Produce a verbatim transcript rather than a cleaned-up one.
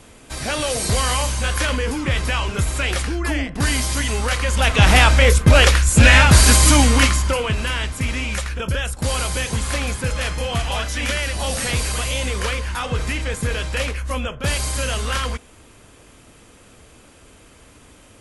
Hello world, now tell me who that doubting the Saints? Who that? Cool Breeze treating records like a half-inch plate. Snap, just two weeks throwing nine T Ds. The best quarterback we've seen since that boy Archie. Okay, but anyway, our defense hit a day from the back to the line. We